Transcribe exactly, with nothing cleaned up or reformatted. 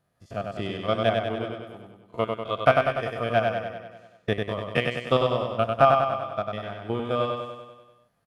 Si vos totalmente fuera de, de contexto, no estaba también algunos